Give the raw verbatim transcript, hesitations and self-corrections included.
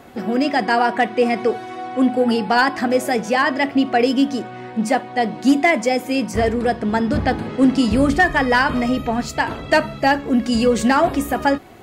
होने का दावा करते हैं तो उनको ये बात हमेशा याद रखनी पड़ेगी कि जब तक गीता जैसे जरूरतमंदों तक उनकी योजना का लाभ नहीं पहुंचता, तब तक उनकी योजनाओं की सफलता